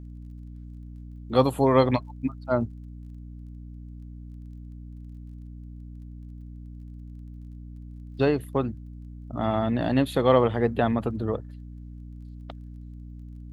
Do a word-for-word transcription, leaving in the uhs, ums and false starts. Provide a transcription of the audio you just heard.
God of War Ragnarok مثلا. زي الفل. آه ن- نفسي اجرب الحاجات دي عامه دلوقتي.